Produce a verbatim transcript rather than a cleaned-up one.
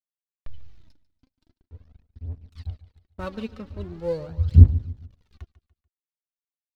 Фабрика футбола.